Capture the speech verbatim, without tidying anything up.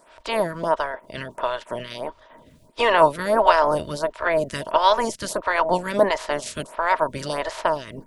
Dear mother, interposed Renee, you know very well it was agreed that all these disagreeable reminiscences should forever be laid aside.